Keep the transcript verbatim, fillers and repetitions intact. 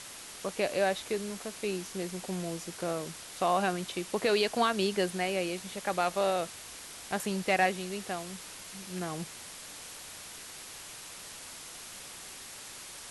Porque eu acho que eu nunca fiz mesmo com música, só realmente. Porque eu ia com amigas, né? E aí a gente acabava, assim, interagindo, então. Não.